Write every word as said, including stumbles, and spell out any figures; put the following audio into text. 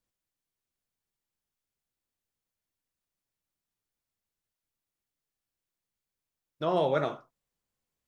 No, bueno.